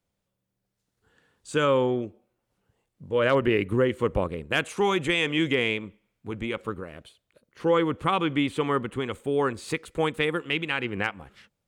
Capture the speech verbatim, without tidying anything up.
So, boy, that would be a great football game. That Troy-J M U game would be up for grabs. Troy would probably be somewhere between a four and six point favorite, maybe not even that much.